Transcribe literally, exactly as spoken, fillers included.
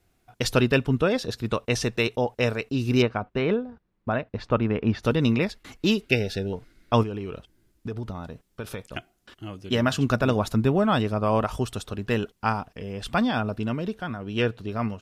Storytel punto es, escrito S T O R Y T E L, ¿vale? Story de historia en inglés. ¿Y qué es, Edu? Audiolibros. De puta madre. Perfecto. Ah, y además un catálogo bastante bueno. Ha llegado ahora justo Storytel a eh, España, a Latinoamérica. Han abierto, digamos,